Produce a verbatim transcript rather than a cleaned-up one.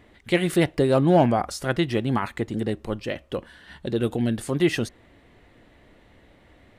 che riflette la nuova strategia di marketing del progetto. The Document Foundation